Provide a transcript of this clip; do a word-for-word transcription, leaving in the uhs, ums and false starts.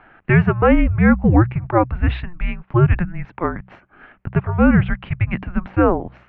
There's a mighty miracle-working proposition being floated in these parts, but the promoters are keeping it to themselves.